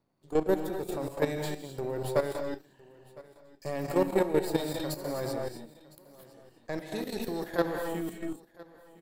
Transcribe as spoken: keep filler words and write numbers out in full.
Go back to the front page in the website and go here where it says customizing. And here it will have a few